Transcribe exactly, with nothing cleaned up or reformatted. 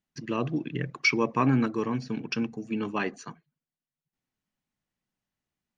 "Zbladł, jak przyłapany na gorącym uczynku winowajca."